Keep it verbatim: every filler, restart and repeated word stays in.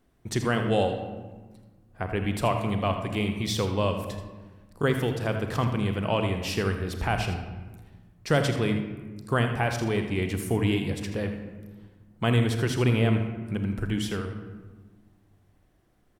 And to Grant Wahl, happy to be talking about the game he so loved, grateful to have the company of an audience sharing his passion. Tragically, Grant passed away at the age of forty-eight yesterday. My name is Chris Whittingham, and I've been producer